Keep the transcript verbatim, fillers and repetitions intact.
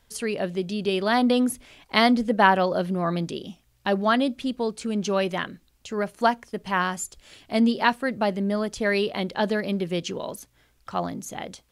of the D-Day landings and the Battle of Normandy. I wanted people to enjoy them, to reflect the past and the effort by the military and other individuals, Collins said.